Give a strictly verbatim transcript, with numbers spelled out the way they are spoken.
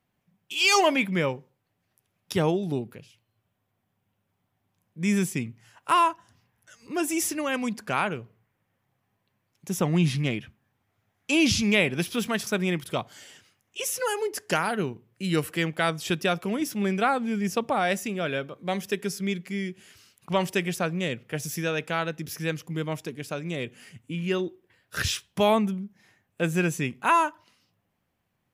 E um amigo meu, que é o Lucas, diz assim, ah, mas isso não é muito caro? Atenção, um engenheiro. Engenheiro, das pessoas que mais recebem dinheiro em Portugal. Isso não é muito caro? E eu fiquei um bocado chateado com isso, melindrado, e eu disse, opá, é assim, olha, vamos ter que assumir que, que vamos ter que gastar dinheiro, que esta cidade é cara, tipo, se quisermos comer vamos ter que gastar dinheiro. E ele responde-me a dizer assim, ah,